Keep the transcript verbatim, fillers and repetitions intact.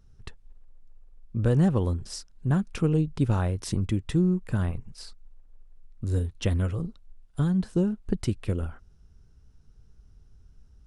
Benevolence naturally divides into two kinds, the general and the particular.